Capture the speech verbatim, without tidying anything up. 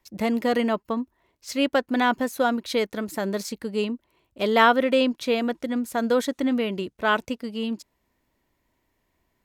ധൻഖറിനൊപ്പം ശ്രീപത്മനാഭസ്വാമി ക്ഷേത്രം സന്ദർശിക്കുകയും എല്ലാവരുടെയും ക്ഷേമത്തിനും സന്തോഷത്തിനും വേണ്ടി പ്രാർത്ഥിക്കുകയും